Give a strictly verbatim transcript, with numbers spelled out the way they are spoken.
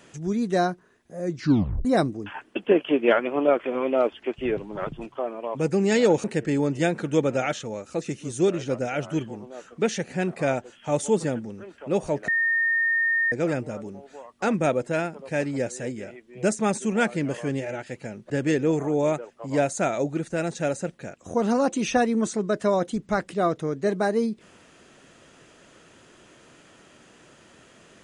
بوريدا جوڵیان بوون. بالتأكيد يعني هناك ناس كثير من عندهم كان رافض. بەدڵنیایەوە کە پەیوەندیان کردووە بە داعشەوە خەڵکێکی زۆریش لە داعش دوور بوون. بەشێک هەن کە هاوسۆزیان بوون لەو خەڵک لەگەڵیاندا بوون. ئەم بابەتە کاری یاساییە. دەستمان سوور ناکەین بە خوێنی عێراقیەکان. دەبێت لەو ڕۆوە یاسا ئەو گرفتانە چارەسەر بکات. خۆرهەڵاتی شاری مووسڵ بە تەواوەتی پاکراوەتەوە دەربارەی